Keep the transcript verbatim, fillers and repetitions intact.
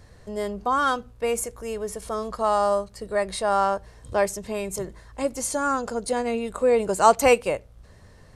And then Bump basically was a phone call to Greg Shaw. Larson Payne said, I have this song called Johnny, Are You Queer? And he goes, I'll take it.